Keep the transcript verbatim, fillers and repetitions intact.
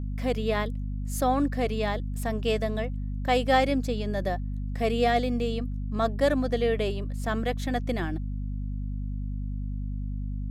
Gharial, zone gharial സങ്കേതങ്ങൾ കൈകാര്യം ചെയ്യുന്നത് ഘരിയാലിന്റെയും മഗ്ഗർ മുതലയുടെയും സംരക്ഷണത്തിനാണ്.